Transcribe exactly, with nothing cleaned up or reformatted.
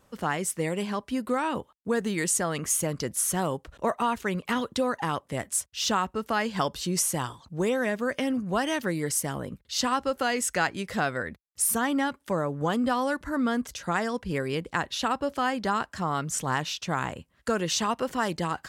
Shopify's there to help you grow. Whether you're selling scented soap or offering outdoor outfits, Shopify helps you sell. Wherever and whatever you're selling, Shopify's got you covered. Sign up for a one dollar per month trial period at shopify.com slash try. Go to shopify.com